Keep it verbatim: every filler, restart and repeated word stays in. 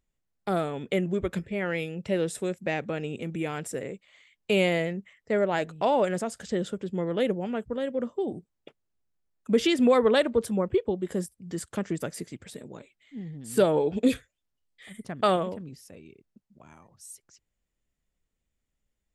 Um, and we were comparing Taylor Swift, Bad Bunny, and Beyonce. And they were like, oh, and it's also because Taylor Swift is more relatable. I'm like, relatable to who? But she's more relatable to more people because this country is like sixty percent white. Mm-hmm. So every time, oh, every time you say it, wow, sixty.